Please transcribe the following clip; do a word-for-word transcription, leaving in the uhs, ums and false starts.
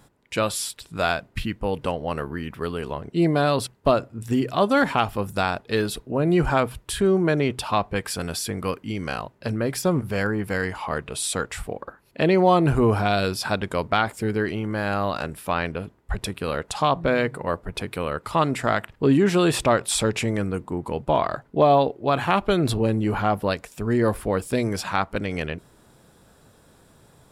just that people don't want to read really long emails. But the other half of that is when you have too many topics in a single email, it makes them very, very hard to search for. Anyone who has had to go back through their email and find a particular topic or a particular contract will usually start searching in the Google bar. Well, what happens when you have like three or four things happening in an